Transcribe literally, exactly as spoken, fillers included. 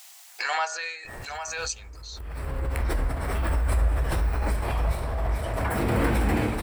No más de, no más de doscientos.